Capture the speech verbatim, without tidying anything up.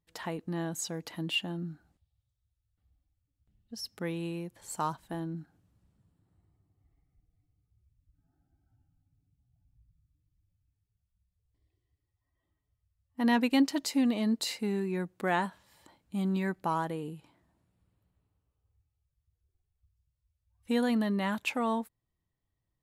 tightness or tension. Just breathe, soften. And now begin to tune into your breath in your body, feeling the natural